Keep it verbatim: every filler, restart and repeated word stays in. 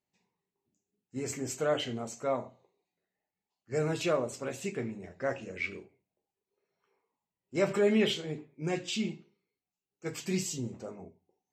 Если страшен оскал, для начала спроси-ка меня, как я жил. Я в кромешной ночи, как в трясине тонул.